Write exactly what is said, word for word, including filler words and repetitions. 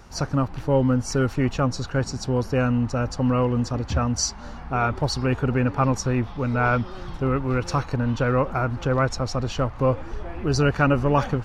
Second half performance, there were a few chances created towards the end. Uh, Tom Rowlands had a chance, uh, possibly it could have been a penalty when um, they were, we were attacking and Jay, uh, Jay Whitehouse had a shot, but was there a kind of a lack of